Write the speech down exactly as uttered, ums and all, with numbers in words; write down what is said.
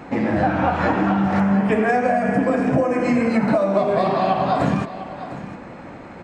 You can never have too much Portuguese in you, Coco.